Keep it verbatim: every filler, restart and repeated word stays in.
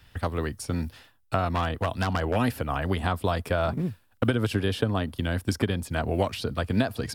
a couple of weeks. And uh, my, well, now my wife and I, we have like a, mm. a bit of a tradition. Like, you know, if there's good internet, we'll watch it like a Netflix